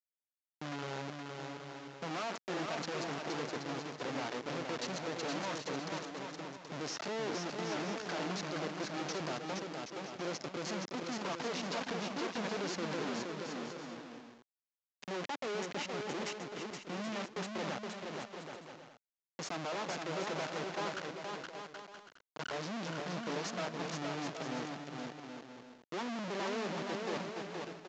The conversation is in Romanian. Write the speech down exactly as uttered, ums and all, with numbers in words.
În altfel, în această motivă ce ținem sub predare, pentru că cincisprezece nouăsprezece descrie un dinamic care nu se dă decât niciodată, el este prezent tot timpul acolo și încearcă din tot în felul să-l dăruie. Lucrarea este și totuși, nu mi-a fost predat. S-a îmbalat, a crezut că dacă îl fac, dacă ajungi în punctul ăsta, oamenii de la urmă pe tot,